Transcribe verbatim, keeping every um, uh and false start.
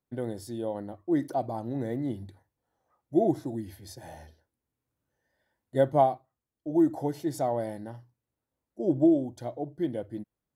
into ngesiyona uyicabanga ungenye into kuhle ukuyifisela, kepha ukuyikhohlisa wena kuwubutha obuphindaphinda